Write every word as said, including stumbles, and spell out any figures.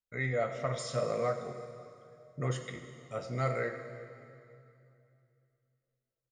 Herria farsa delako, noski, Aznarrek